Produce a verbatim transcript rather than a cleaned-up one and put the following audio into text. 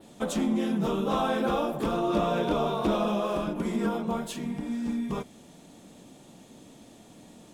Marching in the light of God, light of God, we are marching.